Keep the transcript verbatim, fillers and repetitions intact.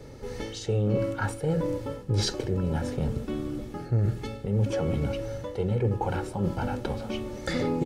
sin hacer discriminación, mm. ni mucho menos, tener un corazón para todos.